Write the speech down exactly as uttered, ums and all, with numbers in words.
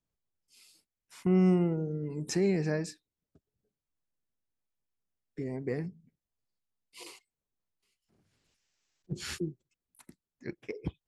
Mm, sí, esa es. Bien, bien. Ok.